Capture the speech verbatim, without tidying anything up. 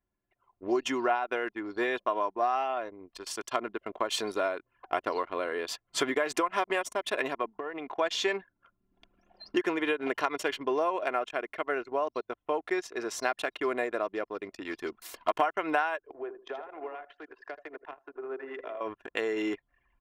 would you rather do this, blah, blah, blah, and just a ton of different questions that I thought were hilarious. So if you guys don't have me on Snapchat and you have a burning question, you can leave it in the comment section below and I'll try to cover it as well, but the focus is a Snapchat Q and A that I'll be uploading to YouTube. Apart from that, with John, we're actually discussing the possibility of a